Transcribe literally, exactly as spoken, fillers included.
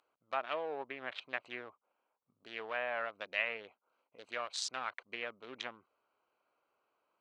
But oh, Beamish nephew, beware of the day, if your snark be a boojum.